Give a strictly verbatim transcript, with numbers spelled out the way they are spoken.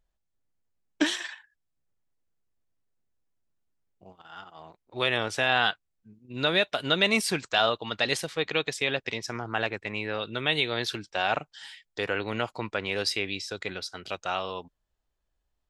Wow. Bueno, o sea, no me, ha pa- no me han insultado como tal. Esa fue, creo que ha sido la experiencia más mala que he tenido. No me han llegado a insultar, pero algunos compañeros sí he visto que los han tratado